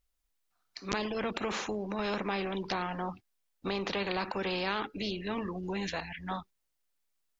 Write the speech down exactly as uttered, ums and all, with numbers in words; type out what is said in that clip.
Ma il loro profumo è ormai lontano, mentre la Corea vive un lungo inverno.